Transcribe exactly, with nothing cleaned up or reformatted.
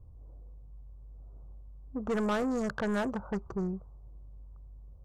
Германия, Канада, хоккей.